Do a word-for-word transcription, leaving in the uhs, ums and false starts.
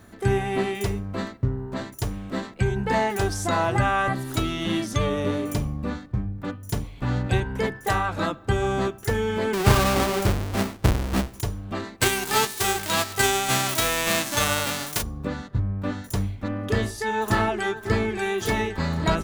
une belle salade frisée. Et plus tard, un peu plus loin, une grosse grappe de raisin. Qui sera le plus léger?